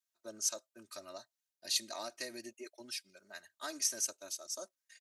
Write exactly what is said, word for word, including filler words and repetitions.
sattığın kanala. Ya şimdi A T V'de diye konuşmuyorum yani. Hangisine satarsan sat.